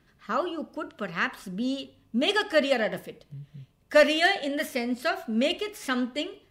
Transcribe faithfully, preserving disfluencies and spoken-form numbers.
how you could perhaps be, make a career out of it. Mm-hmm. Career in the sense of make it something